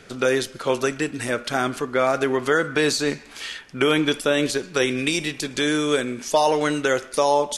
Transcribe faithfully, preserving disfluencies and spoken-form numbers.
today is because they didn't have time for God. They were very busy doing the things that they needed to do and following their thoughts.